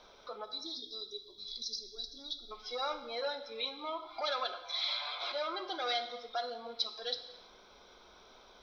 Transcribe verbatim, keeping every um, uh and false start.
con noticias de todo tipo, que si secuestros, corrupción, miedo, incivismo... Bueno, bueno, de momento no voy a anticiparles mucho, pero es...